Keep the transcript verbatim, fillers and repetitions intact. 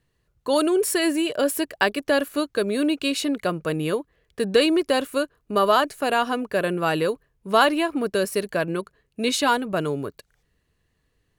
قونوٗن سٲزی ٲسٕکھ اکہِ طرفہٕ کمیونیکیشن کمپنیَو تہٕ دوٚیمہِ طرفہٕ مواد فراہم کرن والٮ۪و واریاہ مُتٲثر کرنُک نشانہٕ بنٛوٚومُت۔